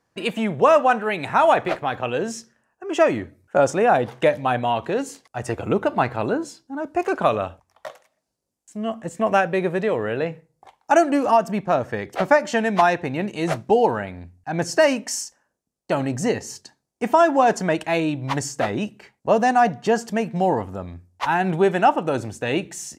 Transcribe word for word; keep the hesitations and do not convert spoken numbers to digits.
If you were wondering how I pick my colors, let me show you. Firstly, I get my markers, I take a look at my colors, and I pick a color. It's not, it's not that big of a deal, really. I don't do art to be perfect. Perfection, in my opinion, is boring, and mistakes don't exist. If I were to make a mistake, well then I'd just make more of them. And with enough of those mistakes,